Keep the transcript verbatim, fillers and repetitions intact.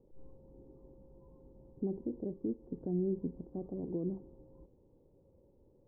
смотреть российские комедии двадцатого года